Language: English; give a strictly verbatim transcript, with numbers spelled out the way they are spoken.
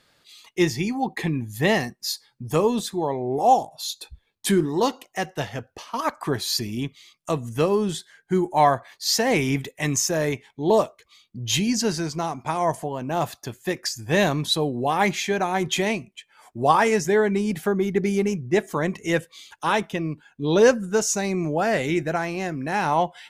is he will convince those who are lost to look at the hypocrisy of those who are saved and say, look, Jesus is not powerful enough to fix them, so why should I change? Why is there a need for me to be any different if I can live the same way that I am now